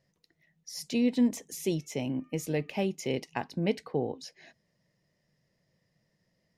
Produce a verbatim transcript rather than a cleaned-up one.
Student seating is located at mid-court.